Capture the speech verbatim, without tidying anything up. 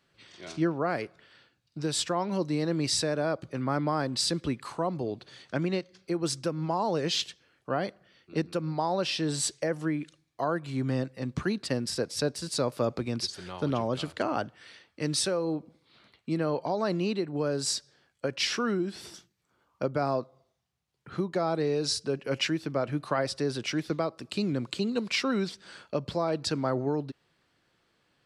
Yeah. You're right. The stronghold the enemy set up in my mind simply crumbled. I mean, it, it was demolished, right? Mm-hmm. It demolishes every argument and pretense that sets itself up against the knowledge, the knowledge of, God. of God. And so, you know, all I needed was a truth about who God is, the, a truth about who Christ is, a truth about the kingdom, kingdom truth applied to my world.